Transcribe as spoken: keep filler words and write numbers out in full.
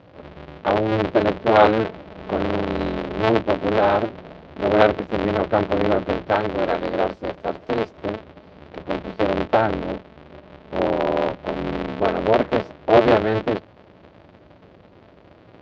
a un intelectual con un, muy popular lograr que Silvino Campo diga que el tango era alegrarse y estar triste, que compusiera un tango, o con, bueno, Borges obviamente